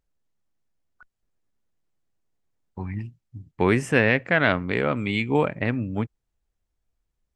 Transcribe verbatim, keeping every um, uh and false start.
Pois pois é, cara, meu amigo é muito.